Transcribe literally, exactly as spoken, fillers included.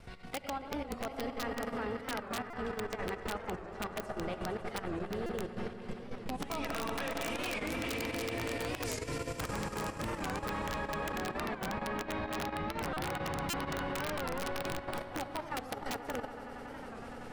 แต่ก่อนอื่นขอเชิญทานรับฟังข่าวภาพที่ดูจากนักข่าวของทองประสงค์เล็กวันคำนี้